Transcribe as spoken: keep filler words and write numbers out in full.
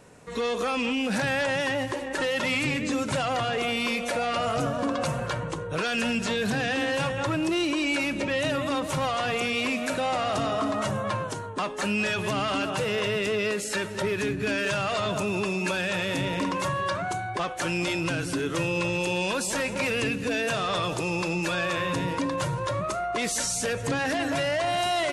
को गम है तेरी जुदाई का, रंज है अपनी बेवफाई का, अपने वादे से फिर गया हूँ मैं, अपनी नजरों से गिर गया हूँ मैं। इससे पहले